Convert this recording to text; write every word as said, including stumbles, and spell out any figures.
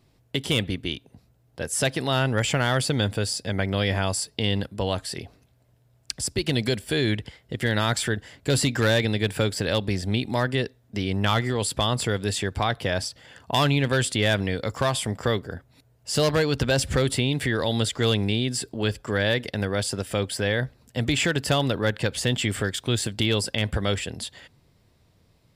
It can't be beat. That's Second Line, Restaurant Iris in Memphis, and Magnolia House in Biloxi. Speaking of good food, if you're in Oxford, go see Greg and the good folks at L B's Meat Market, the inaugural sponsor of this year's podcast, on University Avenue, across from Kroger. Celebrate with the best protein for your Ole Miss grilling needs with Greg and the rest of the folks there. And be sure to tell them that Red Cup sent you for exclusive deals and promotions.